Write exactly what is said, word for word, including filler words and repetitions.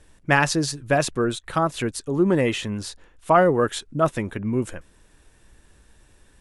Masses, vespers, concerts, illuminations, fireworks, nothing could move him.